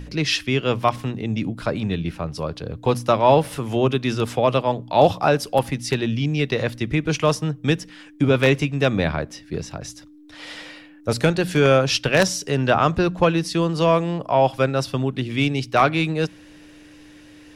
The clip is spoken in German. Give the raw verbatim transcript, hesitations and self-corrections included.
schwere Waffen in die Ukraine liefern sollte. Kurz darauf wurde diese Forderung auch als offizielle Linie der F D P beschlossen, mit überwältigender Mehrheit, wie es heißt. Das könnte für Stress in der Ampelkoalition sorgen, auch wenn das vermutlich wenig dagegen ist.